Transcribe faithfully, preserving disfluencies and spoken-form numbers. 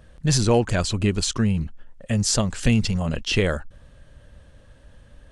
Missus Oldcastle gave a scream and sunk fainting on a chair.